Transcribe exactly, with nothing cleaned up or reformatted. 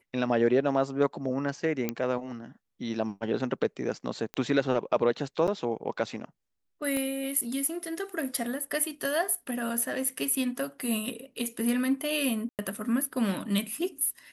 En la mayoría nomás veo como una serie en cada una y la mayoría son repetidas. No sé, ¿tú sí las a- aprovechas todas o, o casi no? Pues yo sí intento aprovecharlas casi todas, pero sabes que siento que especialmente en plataformas como Netflix,